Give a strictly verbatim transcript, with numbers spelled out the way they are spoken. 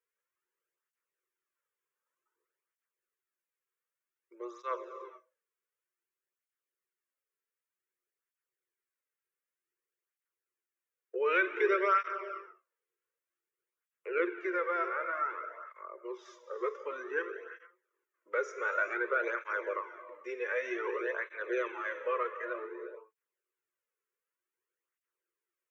بالضبط. وغير كده بقى غير كده بقى أنا بُص، أنا بادخل الgym باسمع الأغاني بقى اللي هي مهيبرة، ادّيني أي أغنية أجنبية مهيبرة كده و